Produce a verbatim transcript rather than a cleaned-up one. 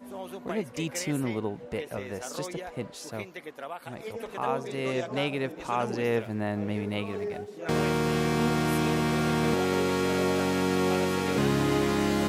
We're going to detune a little bit of this, just a pinch. So I might go positive, negative, positive, and then maybe negative again.